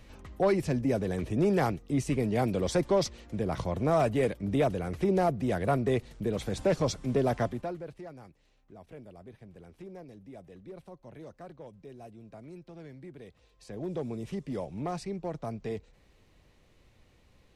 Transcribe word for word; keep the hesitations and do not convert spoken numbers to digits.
Hoy es el día de la encinina y siguen llegando los ecos de la jornada de ayer, día de la encina, día grande de los festejos de la capital berciana. La ofrenda a la Virgen de la Encina en el Día del Bierzo corrió a cargo del Ayuntamiento de Bembibre, segundo municipio más importante